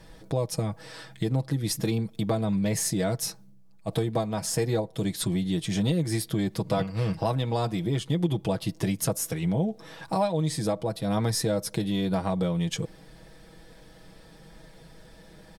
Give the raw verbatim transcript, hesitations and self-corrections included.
Pláca jednotlivý stream iba na mesiac a to iba na seriál, ktorý chcú vidieť. Čiže neexistuje to tak, mm-hmm. hlavne mladí, vieš, nebudú platiť tridsať streamov, ale oni si zaplatia na mesiac, keď je na há bé ó niečo.